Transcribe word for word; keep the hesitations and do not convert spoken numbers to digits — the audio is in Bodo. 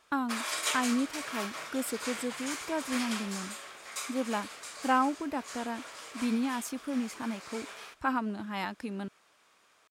आं आइनि थाखाय गोसोखौ जोबोद गाज्रि नांदोंमोन, जेब्ला रावबो डाक्टारा बिनि आसिफोरनि सानायखौ फाहामनो हायाखैमोन।